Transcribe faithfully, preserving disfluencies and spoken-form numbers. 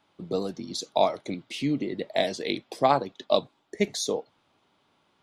Probabilities are computed as a product of pixel.